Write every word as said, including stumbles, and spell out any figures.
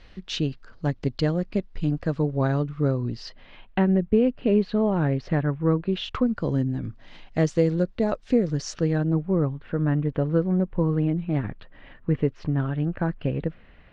her cheek like the delicate pink of a wild rose, and the big hazel eyes had a roguish twinkle in them as they looked out fearlessly on the world from under the little Napoleon hat with its nodding cockade of